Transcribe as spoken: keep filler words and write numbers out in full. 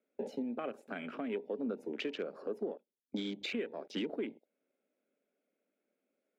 请巴勒斯坦抗议活动的组织者合作，以确保集会。